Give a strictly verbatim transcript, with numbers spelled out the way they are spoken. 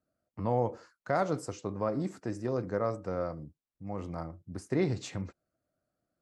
Но кажется, что два if-то сделать гораздо можно быстрее, чем